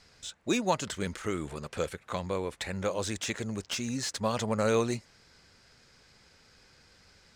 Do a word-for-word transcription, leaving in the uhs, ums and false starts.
We wanted to improve on the perfect combo of tender Aussie chicken with cheese, tomato and aioli.